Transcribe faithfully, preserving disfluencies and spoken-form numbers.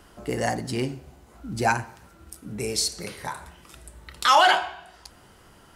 quedar ya despejado. Ahora,